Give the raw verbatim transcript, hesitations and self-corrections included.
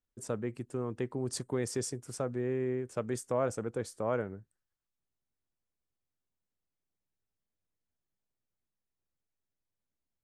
saber que tu não tem como se conhecer sem tu saber, saber história, saber tua história, né?